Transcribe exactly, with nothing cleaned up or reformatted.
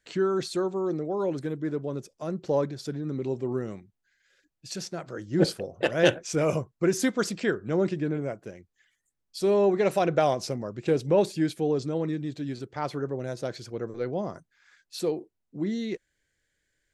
secure server in the world is going to be the one that's unplugged, sitting in the middle of the room. It's just not very useful, right? So, but it's super secure. No one can get into that thing. So we got to find a balance somewhere, because most useful is no one needs to use the password. Everyone has access to whatever they want. So we